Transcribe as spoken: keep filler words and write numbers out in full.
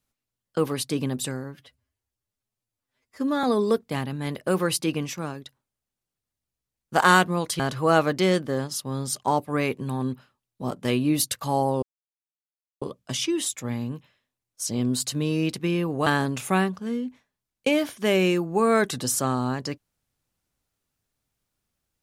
Oversteegen observed. Khumalo looked at him, and Oversteegen shrugged. The Admiralty that whoever did this was operating on what they used to call a shoestring seems to me to be, and frankly, if they were to decide to